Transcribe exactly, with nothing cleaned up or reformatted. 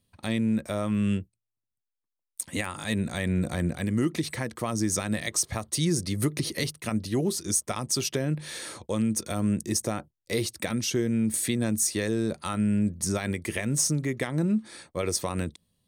ein, ähm, ja, ein, ein, ein, eine Möglichkeit quasi seine Expertise, die wirklich echt grandios ist, darzustellen und ähm, ist da echt ganz schön finanziell an seine Grenzen gegangen, weil das war eine